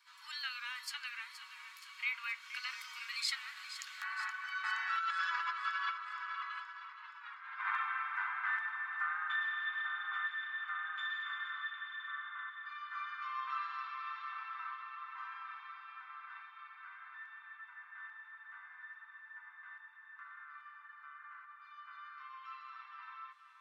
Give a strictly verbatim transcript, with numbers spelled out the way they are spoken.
Cool लग रहा है, अच्छा लग रहा है, अच्छा लग रहा है, रेड वाइट कलर कॉम्बिनेशन में।